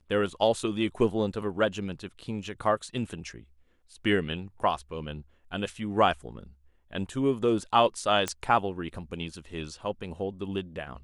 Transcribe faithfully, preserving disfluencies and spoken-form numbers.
There is also the equivalent of a regiment of King Jaikark's infantry, spearmen, crossbowmen, and a few riflemen, and two of those outsized cavalry companies of his helping hold the lid down.